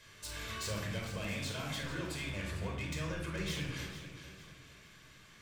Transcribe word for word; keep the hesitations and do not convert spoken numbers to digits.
Self-conducted by Anson Auction Realty, and for more detailed information,